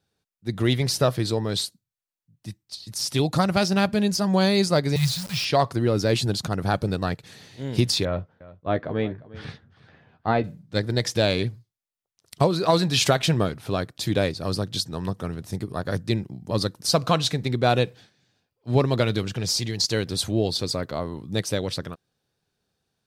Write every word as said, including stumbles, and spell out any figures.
the grieving stuff is almost, it, it still kind of hasn't happened in some ways. Like, it's just the shock, the realization that it's kind of happened that like mm. hits you. Like, I mean, I, mean, I like the next day, I was I was in distraction mode for like two days. I was like, just I'm not going to even think of like I didn't. I was like, subconscious can think about it. What am I going to do? I'm just going to sit here and stare at this wall. So it's like, I, next day I watched like an